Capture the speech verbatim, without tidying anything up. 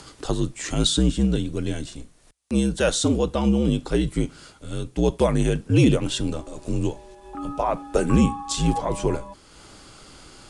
它是全身心的一个练习。你在生活当中，你可以去呃多锻炼一些力量性的工作，把本领激发出来。